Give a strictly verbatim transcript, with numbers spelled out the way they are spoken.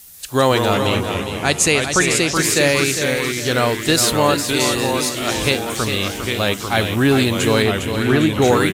It's growing on me. I'd say it's pretty safe to say, you know, this one is a hit for me. Like, I really enjoy it. Really gory.